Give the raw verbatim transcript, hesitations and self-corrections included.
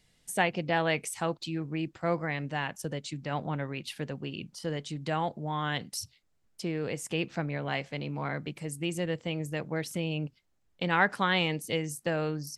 psychedelics helped you reprogram that so that you don't want to reach for the weed, so that you don't want to escape from your life anymore, because these are the things that we're seeing in our clients, is those